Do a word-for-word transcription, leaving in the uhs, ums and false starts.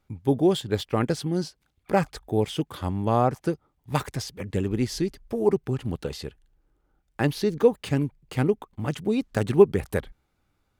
بہٕ گوس ریسٹورانٹس منٛز پرٛیتھ کورسک ہموار تہٕ وقتس پیٹھ ڈلیوری سۭتۍ پوٗرٕ پٲٹھۍ متٲثر، امہ سۭتۍ گوٚو کھین کھینُک مجموعی تجربہٕ بہتر۔